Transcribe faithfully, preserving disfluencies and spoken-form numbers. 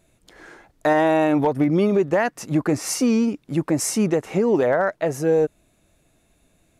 And what we mean with that, you can see, you can see that hill there as a